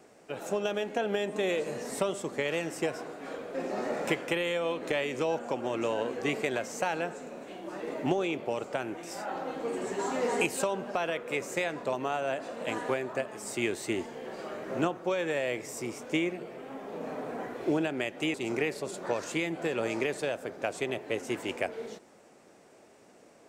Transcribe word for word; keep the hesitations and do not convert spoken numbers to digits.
Fundamentalmente son sugerencias que creo que hay dos, como lo dije en la sala, muy importantes y son para que sean tomadas en cuenta sí o sí. No puede existir una metida de ingresos consciente de los ingresos de afectación específica.